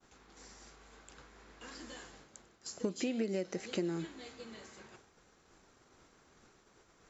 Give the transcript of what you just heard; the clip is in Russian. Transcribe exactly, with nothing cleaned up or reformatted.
купи билеты в кино